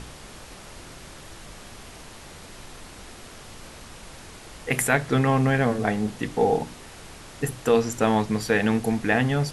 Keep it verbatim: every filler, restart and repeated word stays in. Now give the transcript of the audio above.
Exacto, no, no era online, tipo, es- todos estábamos, no sé, en un cumpleaños